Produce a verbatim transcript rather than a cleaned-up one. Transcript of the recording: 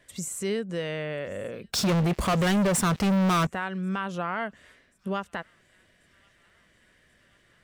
suicides euh, qui ont des problèmes de santé mentale majeurs doivent attendre